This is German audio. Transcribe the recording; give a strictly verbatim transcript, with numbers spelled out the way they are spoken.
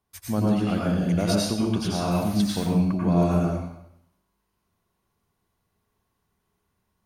man sich eine Entlastung des Hafens von Douala.